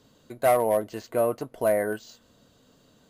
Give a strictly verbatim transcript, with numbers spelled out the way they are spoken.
dot org, just go to players,